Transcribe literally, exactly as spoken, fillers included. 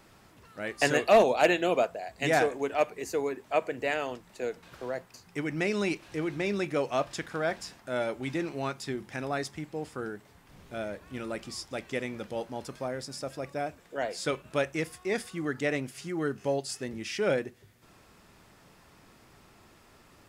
Right. And so, then, oh, I didn't know about that. And yeah. so it would up, so it would up and down to correct. It would mainly, it would mainly go up to correct. Uh, we didn't want to penalize people for, uh, you know, like you, like getting the bolt multipliers and stuff like that. Right. So, but if if you were getting fewer bolts than you should,